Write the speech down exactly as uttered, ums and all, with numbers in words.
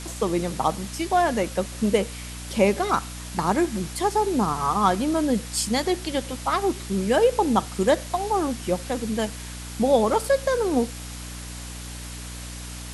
어 왜냐면 나도 찍어야 되니까. 근데 걔가 나를 못 찾았나 아니면은 지네들끼리 또 따로 돌려 입었나 그랬던 걸로 기억해. 근데 뭐 어렸을 때는 뭐